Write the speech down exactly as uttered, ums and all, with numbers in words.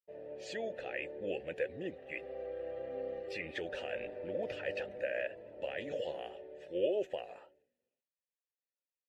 修改我们的命运。请收看卢台长的白话佛法。